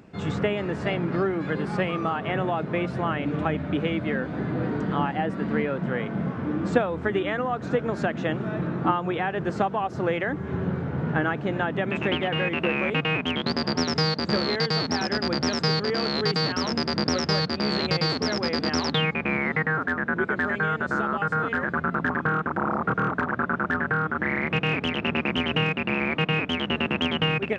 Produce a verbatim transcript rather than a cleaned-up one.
To stay in the same groove or the same uh, analog baseline type behavior uh, as the three oh three. So for the analog signal section, um, we added the sub-oscillator, and I can uh, demonstrate that very quickly. So here's a pattern with just the three oh three sound. We're using a square wave now. We can bring in a sub-oscillator. We can